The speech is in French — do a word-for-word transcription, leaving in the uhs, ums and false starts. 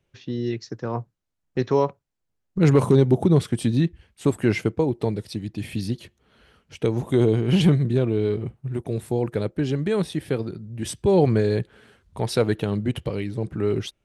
et cetera. Et toi? Moi, je me reconnais beaucoup dans ce que tu dis, sauf que je fais pas autant d'activités physiques. Je t'avoue que j'aime bien le, le confort, le canapé. J'aime bien aussi faire de- du sport, mais quand c'est avec un but, par exemple, je